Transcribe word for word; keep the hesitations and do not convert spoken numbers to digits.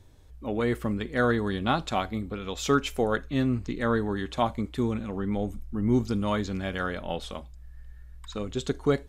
away from the area where you're not talking, but it'll search for it in the area where you're talking to, and it'll remove remove the noise in that area also. So just a quick